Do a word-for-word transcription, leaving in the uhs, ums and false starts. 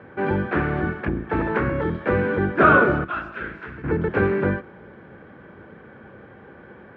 Ghostbusters!